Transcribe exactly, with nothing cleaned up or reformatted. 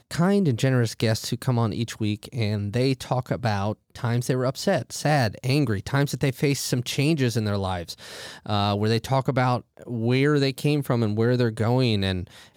kind and generous guests who come on each week, and they talk about times they were upset, sad, angry, times that they faced some changes in their lives, uh, where they talk about where they came from and where they're going, and